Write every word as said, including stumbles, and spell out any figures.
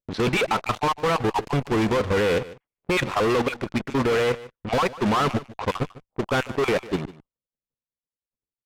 যদি আকাশৰ পৰা বৰষুণ পৰিব ধৰে সেই ভাল লগা টুপিটোৰ দৰে মই তোমাৰ মুখখন শুকানকৈ ৰাখিম।